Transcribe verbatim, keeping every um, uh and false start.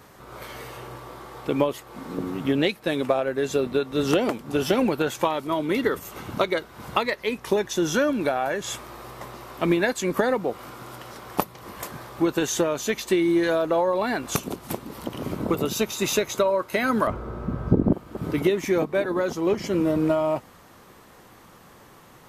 The most unique thing about it is the, the, the zoom. The zoom with this five millimeter. I got I got eight clicks of zoom, guys. I mean, that's incredible. With this uh, sixty dollar lens, with a sixty-six dollar camera, that gives you a better resolution than uh,